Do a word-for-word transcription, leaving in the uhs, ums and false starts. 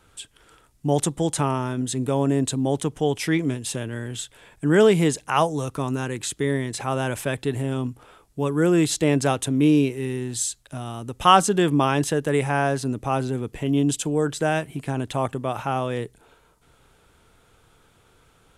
multiple times and going into multiple treatment centers, and really his outlook on that experience, how that affected him. What really stands out to me is uh, the positive mindset that he has and the positive opinions towards that. He kind of talked about how it